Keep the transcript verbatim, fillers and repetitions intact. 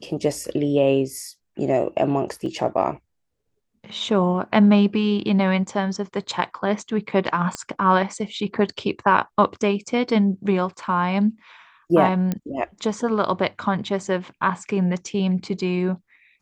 can just liaise, you know, amongst each other. Sure. And maybe, you know, in terms of the checklist, we could ask Alice if she could keep that updated in real time. Yeah, I'm yeah. just a little bit conscious of asking the team to do